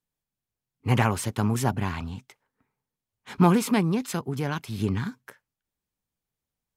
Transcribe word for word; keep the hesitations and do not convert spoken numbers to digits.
Nedalo se tomu zabránit. Mohli jsme něco udělat jinak?